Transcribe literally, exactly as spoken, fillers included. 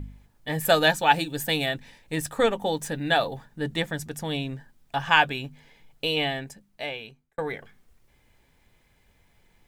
And so that's why he was saying it's critical to know the difference between a hobby and a career.